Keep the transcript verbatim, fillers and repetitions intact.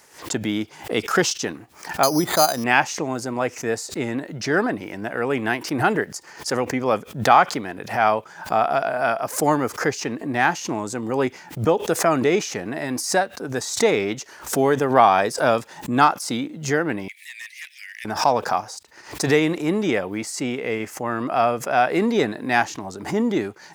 to be a Christian. Uh, we saw a nationalism like this in Germany in the early nineteen hundreds. Several people have documented how uh, a, a form of Christian nationalism really built the foundation and set the stage for the rise of Nazi Germany and the Holocaust. Today in India, we see a form of uh, Indian nationalism, Hindu